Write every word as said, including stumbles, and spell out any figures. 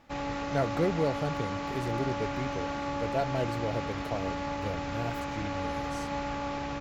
Now, Good Will Hunting is a little bit deeper, but that might as well have been called The Math Genius.